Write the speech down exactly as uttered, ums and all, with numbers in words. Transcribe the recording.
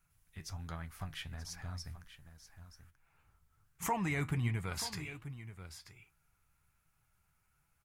its ongoing function as housing. From the Open University. From the Open University.